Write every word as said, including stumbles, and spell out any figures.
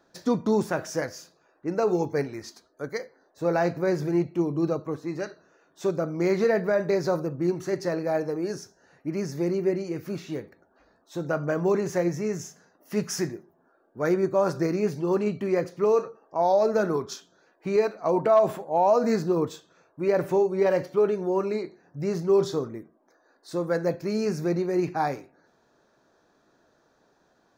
to two success in the open list. Okay, so likewise we need to do the procedure. So the major advantage of the beam search algorithm is it is very very efficient. So the memory size is fixed. Why? Because there is no need to explore all the nodes. Here, out of all these nodes, we are for, we are exploring only these nodes only. So when the tree is very very high,